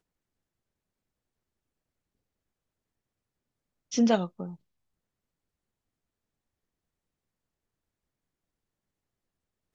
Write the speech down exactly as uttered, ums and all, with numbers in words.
진짜 가까워요.